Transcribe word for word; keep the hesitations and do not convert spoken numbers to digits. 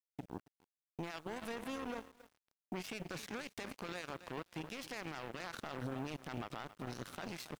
נערו והביאו לו. משהתבשלו היטב כל הירקות, הגיש להם האורח הערמומי את המרק, וזכה לשלוחו